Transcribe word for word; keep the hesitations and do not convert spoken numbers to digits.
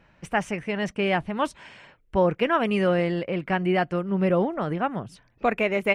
estas secciones que hacemos, ¿por qué no ha venido el, el candidato número uno, digamos? Porque desde